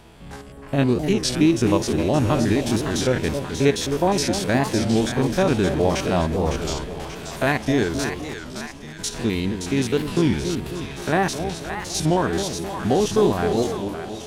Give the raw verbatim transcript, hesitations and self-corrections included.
And with peak speeds of up to one hundred inches per second, it's twice as fast as most competitive washdown boilers. Fact is, Clean is the cleanest, fastest, smartest, most reliable,